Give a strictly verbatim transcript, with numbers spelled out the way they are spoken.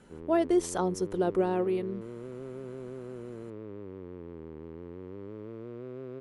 "Why, this," answered the librarian.